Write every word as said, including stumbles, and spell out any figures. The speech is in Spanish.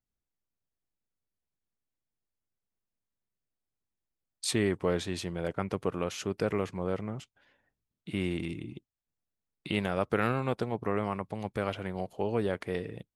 Sí, pues sí, sí, me decanto por los shooters, los modernos. Y, y nada, pero no, no tengo problema, no pongo pegas a ningún juego, ya que